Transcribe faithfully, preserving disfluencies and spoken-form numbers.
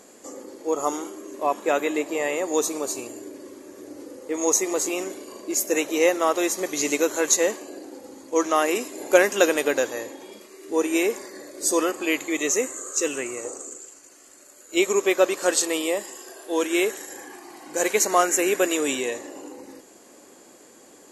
और हम आपके आगे लेके आए हैं वॉशिंग मशीन। ये वॉशिंग मशीन इस तरह की है, ना तो इसमें बिजली का खर्च है और ना ही करंट लगने का डर है, और ये सोलर प्लेट की वजह से चल रही है। एक रुपए का भी खर्च नहीं है और ये घर के सामान से ही बनी हुई है।